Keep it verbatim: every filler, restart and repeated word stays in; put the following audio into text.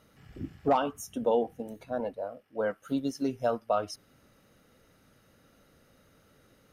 Rights to both in Canada were previously held by